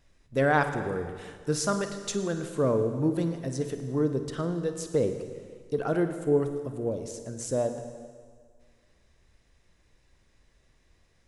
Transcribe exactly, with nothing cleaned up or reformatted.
Thereafterward, the summit to and fro, moving as if it were the tongue that spake, it uttered forth a voice, and said,